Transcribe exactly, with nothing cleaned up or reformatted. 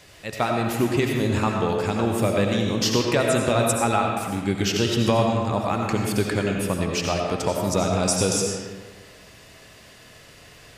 Etwa an den Flughäfen in Hamburg, Hannover, Berlin und Stuttgart sind bereits alle Abflüge gestrichen worden. Auch Ankünfte können von dem Streik betroffen sein, heißt es.